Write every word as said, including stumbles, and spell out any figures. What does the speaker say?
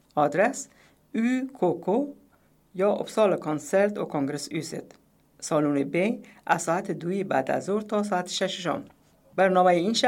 Adres U کوکو یا ابصال کنسرت و کنگرس اوست. سالن ب از ساعت دوی بعد از ظهر تا ساعت شش شام. برنامه این